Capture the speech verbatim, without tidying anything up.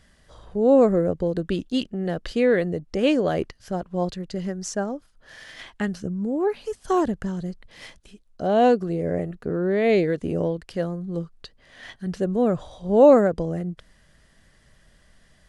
Horrible to be eaten up here in the daylight, thought Walter to himself, and the more he thought about it, the uglier and grayer the old kiln looked, and the more horrible and